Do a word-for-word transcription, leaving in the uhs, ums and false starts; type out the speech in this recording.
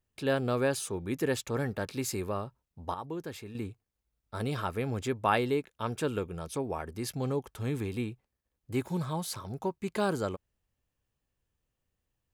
इतल्या नव्या सोबीत रॅस्टोरंटांतली सेवा बाबत आशिल्ली आनी हांवें म्हजे बायलेक आमच्या लग्नाचो वाडदीस मनोवंक थंय व्हेली देखून हांव सामको पिकार जालों.